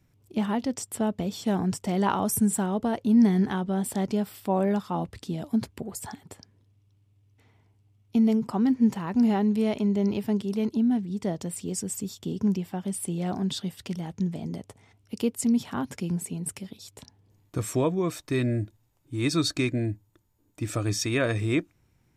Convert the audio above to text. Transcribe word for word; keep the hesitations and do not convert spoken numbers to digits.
Ihr haltet zwar Becher und Teller außen sauber, innen aber seid ihr voll Raubgier und Bosheit. In den kommenden Tagen hören wir in den Evangelien immer wieder, dass Jesus sich gegen die Pharisäer und Schriftgelehrten wendet. Er geht ziemlich hart gegen sie ins Gericht. Der Vorwurf, den Jesus gegen die Pharisäer erhebt,